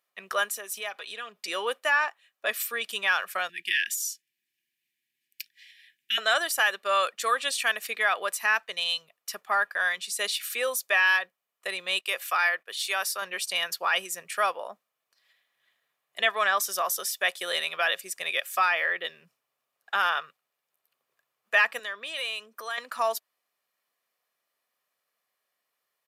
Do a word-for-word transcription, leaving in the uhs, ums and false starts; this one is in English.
And Glenn says, yeah, but you don't deal with that by freaking out in front of the guests. On the other side of the boat, Georgia's trying to figure out what's happening to Parker, and she says she feels bad that he may get fired, but she also understands why he's in trouble. And everyone else is also speculating about if he's going to get fired. And um, back in their meeting, Glenn calls